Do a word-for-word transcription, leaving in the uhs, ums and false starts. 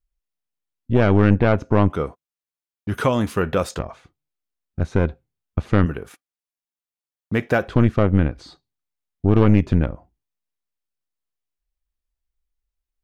Yeah, we're in Dad's Bronco. You're calling for a dust-off. I said, affirmative. Make that twenty-five minutes. What do I need to know?